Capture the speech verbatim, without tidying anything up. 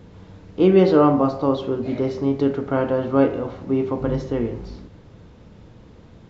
areas around bus stops will be designated to prioritise right of way for pedestrians